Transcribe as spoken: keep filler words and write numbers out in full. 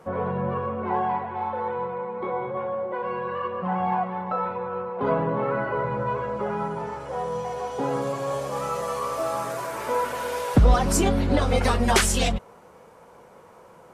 No me don't no slip.